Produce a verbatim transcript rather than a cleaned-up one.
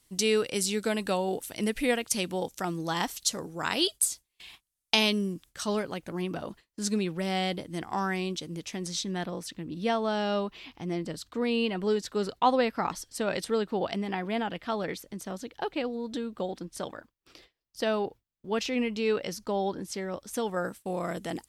do is you're going to go in the periodic table from left to right and color it like the rainbow. This is going to be red, and then orange, and the transition metals are going to be yellow, and then it does green and blue. It goes all the way across. So it's really cool. And then I ran out of colors, and so I was like, okay, we'll do gold and silver. So what you're going to do is gold and silver for the